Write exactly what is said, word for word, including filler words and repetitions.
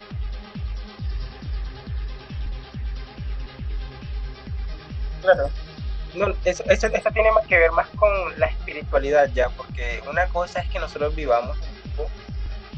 Claro. No, eso, eso, eso tiene más que ver más con la espiritualidad ya, porque una cosa es que nosotros vivamos